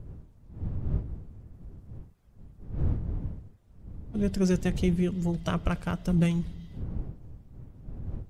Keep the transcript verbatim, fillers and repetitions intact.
Poderia trazer até aqui e voltar pra cá também.